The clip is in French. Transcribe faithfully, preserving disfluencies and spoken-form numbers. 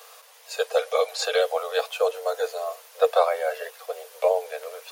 Cet album célèbre l'ouverture du magasin d'appareillage électronique Bang and Olufsen.